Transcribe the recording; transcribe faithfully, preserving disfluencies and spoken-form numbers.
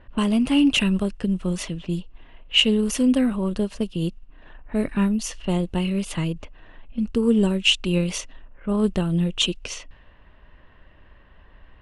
Valentine trembled convulsively. She loosened her hold of the gate. Her arms fell by her side, and two large tears rolled down her cheeks.